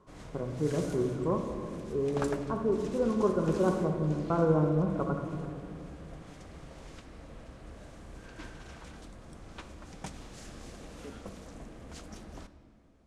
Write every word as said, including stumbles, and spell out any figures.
Tranquilo, tu hijo. Eh, hace, hicieron un cortometraje hace un par de años, capaz.